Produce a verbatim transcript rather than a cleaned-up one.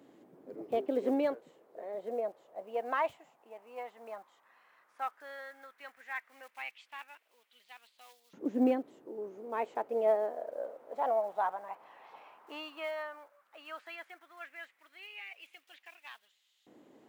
Que é aqueles gementos, uh, gementos. Havia machos e havia gementos. Só que no tempo já que o meu pai aqui estava, utilizava só os, os gementos, os machos já tinha, já não usava, não é? E, uh, e eu saía sempre duas vezes por dia e sempre todos carregados.